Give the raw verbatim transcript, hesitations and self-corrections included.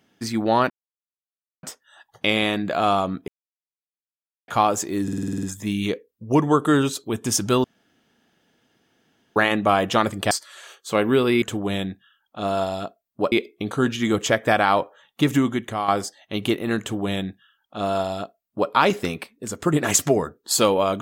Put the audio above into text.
you want, and um, cause is the Woodworkers with Disabilities, ran by Jonathan Katz. So I really to win. Uh, what I encourage you to go check that out, give to a good cause, and get entered to win. Uh, what I think is a pretty nice board. So uh,